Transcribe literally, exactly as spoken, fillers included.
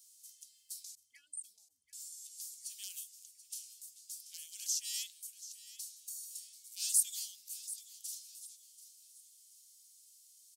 C'est bien là. Allez, relâchez. vingt secondes.